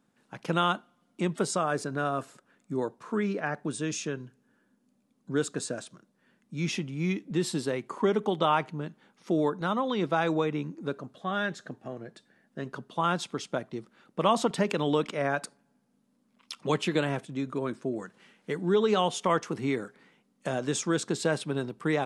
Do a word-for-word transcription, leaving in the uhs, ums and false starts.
I cannot emphasize enough your pre-acquisition risk assessment. You should use, this is a critical document for not only evaluating the compliance component and compliance perspective, but also taking a look at what you're going to have to do going forward. It really all starts with here, uh, this risk assessment and the pre